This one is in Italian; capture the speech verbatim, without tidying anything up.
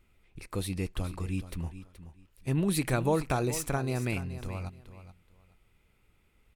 il cosiddetto algoritmo, è musica volta all'estraneamento, alla